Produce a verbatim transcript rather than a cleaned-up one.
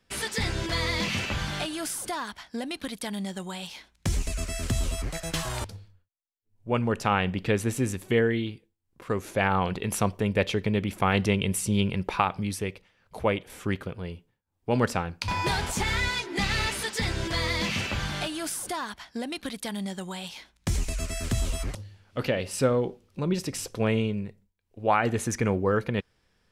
Hey, yo, stop. Let me put it down another way. One more time, because this is very profound and something that you're going to be finding and seeing in pop music quite frequently. One more time. Hey, yo, stop. Let me put it down another way. Okay, so let me just explain why this is going to work. And